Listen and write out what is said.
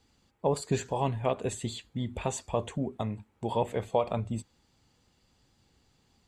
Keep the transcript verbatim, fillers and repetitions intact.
Ausgesprochen hört es sich wie Passepartout an, worauf er fortan dies